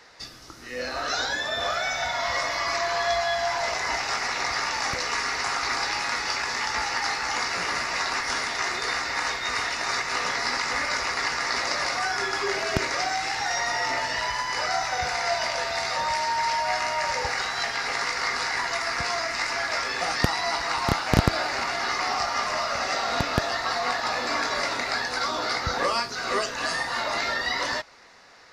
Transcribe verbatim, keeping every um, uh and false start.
Right, right.